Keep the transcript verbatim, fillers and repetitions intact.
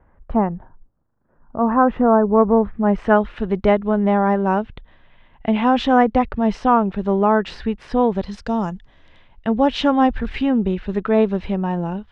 ten. Oh, how shall I warble myself for the dead one there I loved? And how shall I deck my song for the large sweet soul that has gone? And what shall my perfume be for the grave of him I love?